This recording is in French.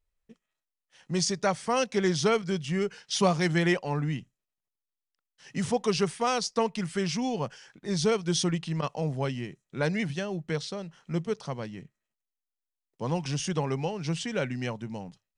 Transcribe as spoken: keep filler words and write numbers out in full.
mais c'est afin que les œuvres de Dieu soient révélées en lui. Il faut que je fasse, tant qu'il fait jour, les œuvres de celui qui m'a envoyé. La nuit vient où personne ne peut travailler. Pendant que je suis dans le monde, je suis la lumière du monde.